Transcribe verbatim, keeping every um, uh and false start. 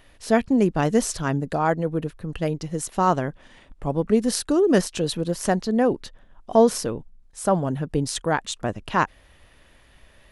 Certainly by this time the gardener would have complained to his father. Probably the schoolmistress would have sent a note. Also, someone had been scratched by the cat.